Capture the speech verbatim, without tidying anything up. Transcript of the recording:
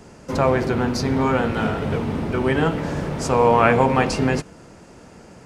Start with the men's single and uh, the, the winner. So I hope my teammates